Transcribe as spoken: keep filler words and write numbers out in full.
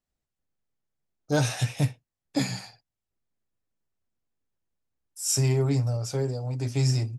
Sí, uy, no, eso sería muy difícil.